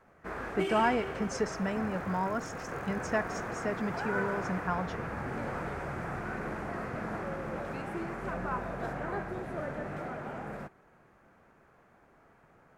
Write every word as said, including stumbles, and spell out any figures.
The diet consists mainly of mollusks, insects, sedge materials, and algae.